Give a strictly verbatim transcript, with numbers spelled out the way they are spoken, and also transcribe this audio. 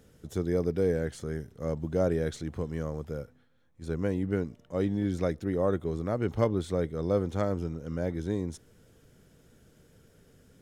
until the other day, actually. Uh, Bugatti actually put me on with that. He said, man, you've been, all you need is like three articles. And I've been published like eleven times in, in magazines.